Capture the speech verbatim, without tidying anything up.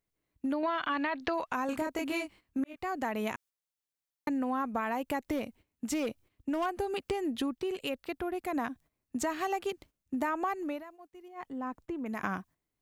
ᱱᱚᱣᱟ ᱟᱱᱟᱴ ᱫᱚ ᱟᱞᱜᱟ ᱛᱮᱜᱮ ᱢᱮᱴᱟᱣ ᱫᱟᱲᱮᱭᱟᱜᱼᱟ ᱾ ᱱᱚᱣᱟ ᱵᱟᱰᱟᱭ ᱠᱟᱛᱮ ᱡᱮ ᱱᱚᱣᱟ ᱫᱚ ᱢᱤᱫᱴᱟᱝ ᱡᱩᱴᱤᱞ ᱮᱴᱠᱮᱴᱚᱬᱮ ᱠᱟᱱᱟ ᱡᱟᱦᱟᱸ ᱞᱟᱹᱜᱤᱫ ᱫᱟᱢᱟᱱ ᱢᱮᱨᱟᱢᱚᱛᱤ ᱨᱮᱭᱟᱜ ᱞᱟᱹᱠᱛᱤ ᱢᱮᱱᱟᱜᱼᱟ ᱾